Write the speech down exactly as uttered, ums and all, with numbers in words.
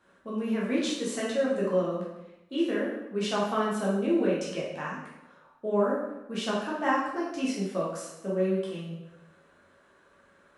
When we have reached the center of the globe, either we shall find some new way to get back, or we shall come back like decent folks the way we came.